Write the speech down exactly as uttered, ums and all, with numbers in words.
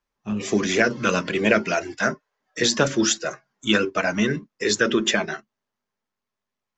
El forjat de la primera planta és de fusta i el parament és de totxana.